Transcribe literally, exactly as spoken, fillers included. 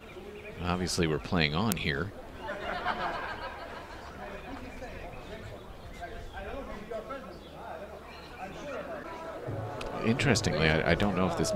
Obviously, we're playing on here. Interestingly, I, I don't know if this